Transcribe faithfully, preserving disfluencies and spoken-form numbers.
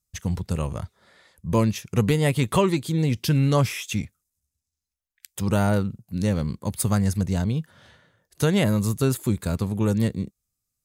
komputerowe, bądź robienie jakiejkolwiek innej czynności, która, nie wiem, obcowanie z mediami, to nie, no to, to jest fujka, to w ogóle nie,